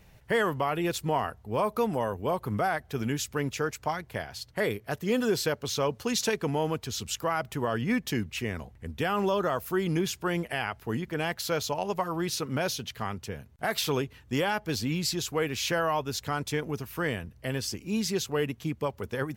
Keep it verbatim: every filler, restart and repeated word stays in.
Hey everybody, it's Mark. Welcome or welcome back to the New Spring Church Podcast. Hey, at the end of this episode, please take a moment to subscribe to our YouTube channel and download our free New Spring app where you can access all of our recent message content. Actually, the app is the easiest way to share all this content with a friend, and it's the easiest way to keep up with everything